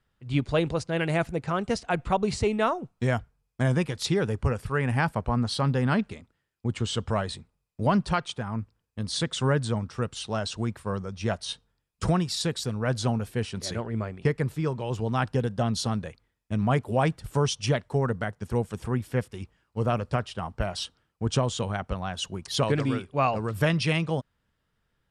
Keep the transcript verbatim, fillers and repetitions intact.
Do you play him plus nine and a half in the contest? I'd probably say no. Yeah. And I think it's here. They put a three and a half up on the Sunday night game, which was surprising. One touchdown and six red zone trips last week for the Jets. twenty-sixth in red zone efficiency. Yeah, don't remind me. Kick and field goals will not get it done Sunday. And Mike White, first Jet quarterback to throw for three fifty without a touchdown pass, which also happened last week. So the, be, well, the revenge angle.